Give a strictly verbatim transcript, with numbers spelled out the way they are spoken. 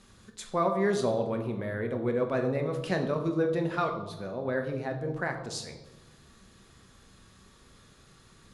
twelve years old when he married a widow by the name of Kendall who lived in Houghtonsville, where he had been practicing.